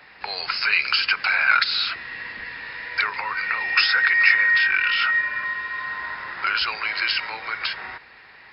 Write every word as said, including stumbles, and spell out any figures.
all things to pass. There are no second chances. There's only this moment